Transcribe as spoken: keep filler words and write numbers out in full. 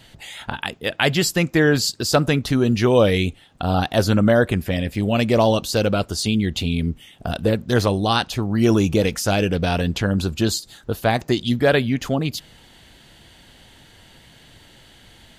I, I just think there's something to enjoy uh, as an American fan. If you want to get all upset about the senior team, uh, there, there's a lot to really get excited about in terms of just the fact that you've got a U twenty